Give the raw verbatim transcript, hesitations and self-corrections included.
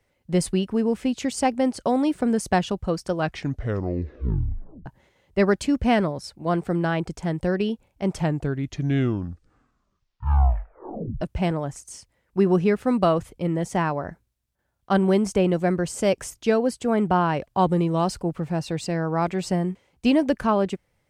This week, we will feature segments only from the special post-election panel. There were two panels, one from nine to ten thirty and ten thirty to noon, of panelists. We will hear from both in this hour. On Wednesday, November sixth, Joe was joined by Albany Law School professor Sarah Rogerson, Dean of the College of